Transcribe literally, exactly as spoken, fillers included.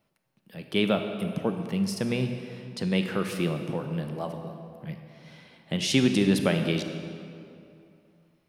I gave up important things to me to make her feel important and lovable, right? And she would do this by engaging